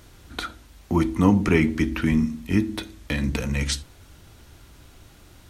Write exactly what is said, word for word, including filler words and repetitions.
with no break between it and the next.